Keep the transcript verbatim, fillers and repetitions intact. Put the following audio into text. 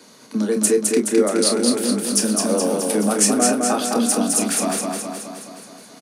Ein Rezept gibt für also fünfzehn Euro, für maximal achtundzwanzig Farben.